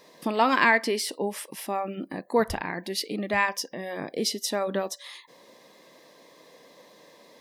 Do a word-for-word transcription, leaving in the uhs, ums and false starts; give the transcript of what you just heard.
van lange aard is of van uh, korte aard. Dus inderdaad uh, is het zo dat